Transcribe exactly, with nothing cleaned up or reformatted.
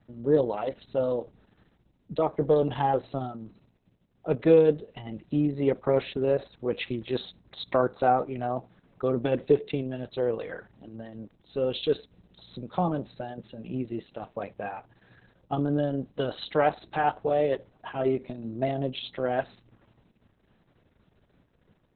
in real life. So Doctor Bowden has um, a good and easy approach to this, which he just starts out, you know, go to bed fifteen minutes earlier. And then, so it's just some common sense and easy stuff like that. Um, and then the stress pathway, how you can manage stress.